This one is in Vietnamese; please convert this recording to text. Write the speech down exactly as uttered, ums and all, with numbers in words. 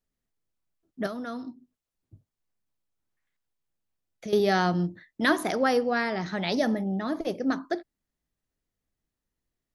Đúng đúng. Thì um, nó sẽ quay qua là hồi nãy giờ mình nói về cái mặt tích